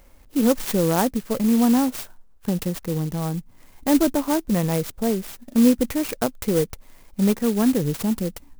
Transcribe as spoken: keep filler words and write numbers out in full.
He hopes to arrive before anyone else," Francesca went on, "and put the harp in a nice place, and lead Patricia up to it, and make her wonder who sent it.